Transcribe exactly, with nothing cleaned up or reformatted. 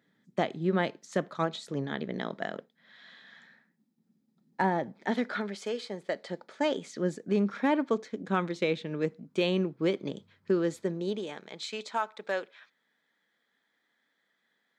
that you might subconsciously not even know about. Uh, other conversations that took place was the incredible t- conversation with Dane Whitney, who was the medium, and she talked about